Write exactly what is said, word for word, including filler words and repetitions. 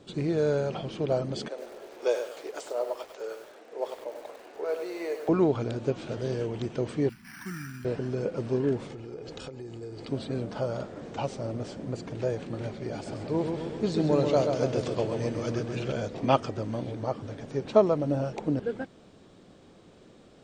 هي الحصول على المسكن في أسرع وقت وقت ممكن، ولبلوغ الهدف هذا ولتوفير كل الظروف تخلي التونسيين تحصل مسكن لايق منها في أحسن ظروف. يلزم مراجعة عدة قوانين وعدة إجراءات معقدة ومعقدة كثير. إن شاء الله منها تكون